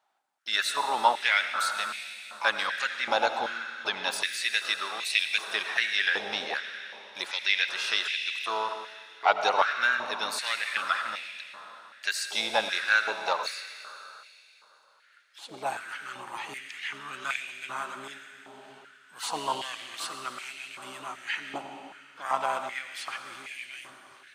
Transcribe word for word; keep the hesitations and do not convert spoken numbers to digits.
يسر موقع المسلم أن يقدم لكم ضمن سلسلة دروس البث الحي العلمية لفضيلة الشيخ الدكتور عبد الرحمن بن صالح المحمود تسجيلا لهذا الدرس. بسم الله الرحمن الرحيم. الحمد لله رب العالمين، وصلى الله وسلم على نبينا محمد وعلى آله وصحبه أجمعين.